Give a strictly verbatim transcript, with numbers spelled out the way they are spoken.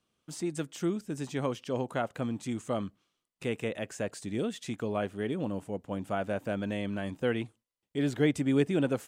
Seeds of Truth. This is your host, Joe Holcraft, coming to you from K K X X Studios, Chico Life Radio, one oh four point five F M and A M nine thirty. It is great to be with you. Another